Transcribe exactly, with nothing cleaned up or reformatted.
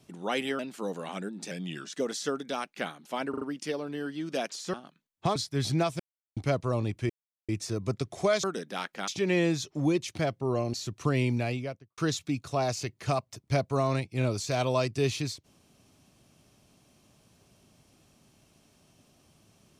Right here for over one hundred ten years. Go to Serta dot com. Find a retailer near you. That's Serta. Hans, there's nothing pepperoni pizza, but the question is which pepperoni supreme. Now you got the crispy classic cupped pepperoni, you know, the satellite dishes.